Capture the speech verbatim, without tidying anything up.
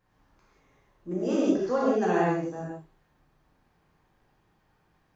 Мне никто не нравится.